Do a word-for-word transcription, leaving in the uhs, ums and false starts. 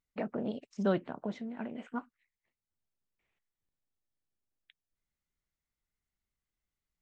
逆にどういったご趣味あるんですか？